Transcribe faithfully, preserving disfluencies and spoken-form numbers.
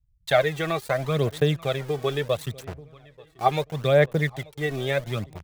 ଚାରିଜଣ ସାଙ୍ଗ ରୋଷେଇ କରିବୁ ବୋଲି ବସିଛୁ, ଆମକୁ ଦୟାକରି ଟିକିଏ ନିଆଁ ଦିଅନ୍ତୁ ।